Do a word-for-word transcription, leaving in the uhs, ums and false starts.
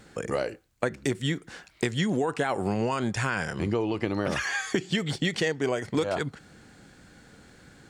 Right. Like if you if you work out one time and go look in the mirror, you you can't be like look yeah. at